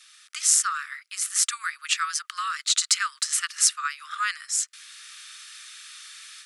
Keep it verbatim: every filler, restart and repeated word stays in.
This, sire, is the story which I was obliged to tell to satisfy your highness.